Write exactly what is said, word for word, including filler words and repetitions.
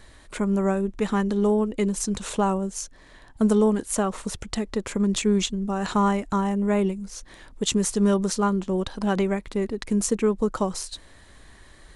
from the road behind a lawn innocent of flowers, and the lawn itself was protected from intrusion by high iron railings which Mister Milbur's landlord had had erected at considerable cost.